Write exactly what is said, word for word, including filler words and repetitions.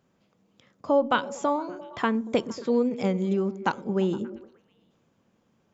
Koh Buck Song Tan Teck Soon and Lui Tuck Yew